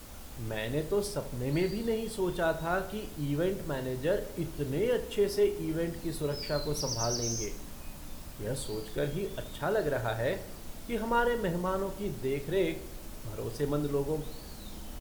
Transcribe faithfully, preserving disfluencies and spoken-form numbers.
मैंने तो सपने में भी नहीं सोचा था कि इवेंट मैनेजर इतने अच्छे से इवेंट की सुरक्षा को संभाल लेंगे। यह सोचकर ही अच्छा लग रहा है कि हमारे मेहमानों की देखरेख भरोसेमंद लोगों